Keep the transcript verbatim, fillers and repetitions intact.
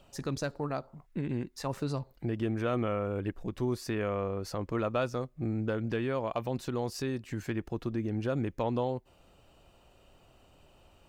C'est comme ça qu'on l'a, quoi. Mmh. C'est en faisant. Les game jams, euh, les protos, c'est, euh, c'est un peu la base. Hein. D'ailleurs, avant de se lancer, tu fais des protos des game jams, mais pendant...